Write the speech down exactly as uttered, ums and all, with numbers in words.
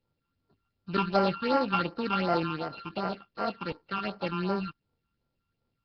Des de la seva obertura, la universitat ha tractat amb més